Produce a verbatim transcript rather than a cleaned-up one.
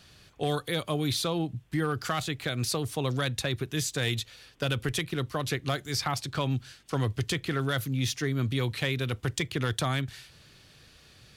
Or are we so bureaucratic and so full of red tape at this stage that a particular project like this has to come from a particular revenue stream and be okayed at a particular time?